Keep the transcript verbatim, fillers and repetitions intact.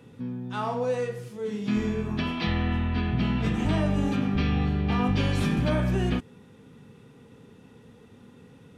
I'll wait for you in heaven on this perfect